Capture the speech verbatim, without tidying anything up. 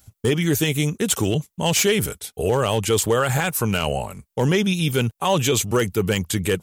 Maybe you're thinking, it's cool, I'll shave it, or I'll just wear a hat from now on, or maybe even, I'll just break the bank to get